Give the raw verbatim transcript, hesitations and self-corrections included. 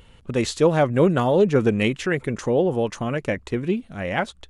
But they still have no knowledge of the nature and control of ultronic activity? I asked.